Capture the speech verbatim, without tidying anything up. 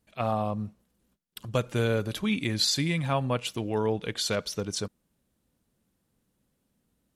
Um, but the, the tweet is, seeing how much the world accepts that it's a